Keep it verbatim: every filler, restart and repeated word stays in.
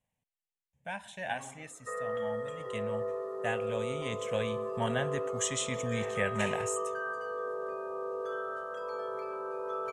بخش اصلی سیستم عامل گنوم در لایه اجرایی مانند پوششی روی کرنل است.